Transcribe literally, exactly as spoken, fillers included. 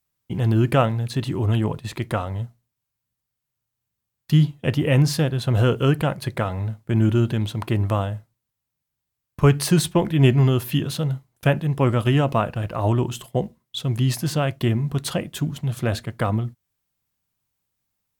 en af nedgangene til de underjordiske gange. De af de ansatte, som havde adgang til gangene, benyttede dem som genveje. På et tidspunkt i nitten firserne fandt en bryggeriarbejder et aflåst rum, som viste sig at gemme på tre tusind flasker gammel